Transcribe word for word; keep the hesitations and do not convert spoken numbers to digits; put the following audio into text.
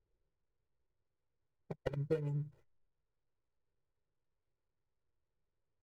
aparentemente.